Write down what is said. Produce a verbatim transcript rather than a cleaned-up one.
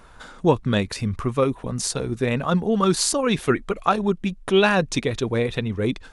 What makes him provoke one so, then? I'm almost sorry for it, but I would be glad to get away at any rate.